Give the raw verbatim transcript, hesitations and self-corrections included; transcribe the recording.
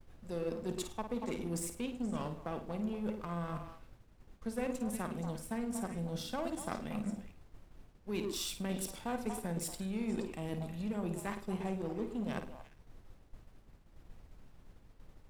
the, the topic that you were speaking of, but when you are presenting something or saying something or showing something which makes perfect sense to you and you know exactly how you're looking at it,